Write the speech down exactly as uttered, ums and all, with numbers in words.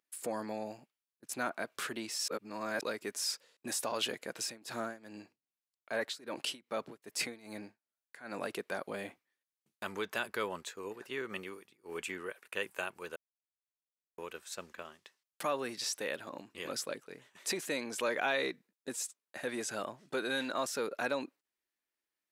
formal. It's not a pretty signal, like it's nostalgic at the same time, and I actually don't keep up with the tuning and kind of like it that way. And would that go on tour with you? I mean, you, or would you replicate that with a board of some kind? Probably just stay at home, yeah. most likely. Two things, like I, it's heavy as hell, but then also I don't,